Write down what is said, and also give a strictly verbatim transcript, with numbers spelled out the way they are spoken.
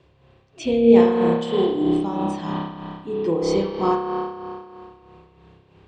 天涯何处无芳草，一朵鲜花